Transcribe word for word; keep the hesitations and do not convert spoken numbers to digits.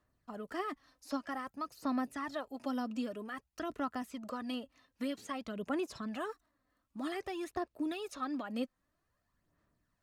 हरूका सकारात्मक समाचार र उपलब्धिहरू मात्र प्रकाशित गर्ने वेबसाइटहरू पनि छन् र? मलाई त यस्ता कुनै छन् भन्ने